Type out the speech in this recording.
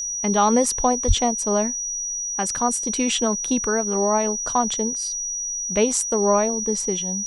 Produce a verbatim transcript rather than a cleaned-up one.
And on this point the Chancellor, as constitutional keeper of the royal conscience, based the royal decision.